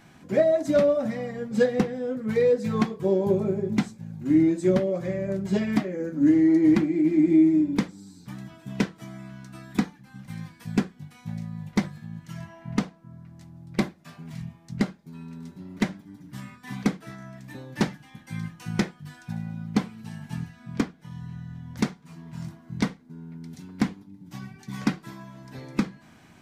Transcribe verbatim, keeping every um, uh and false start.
Raise your hands and raise your voice. Raise your hands and raise.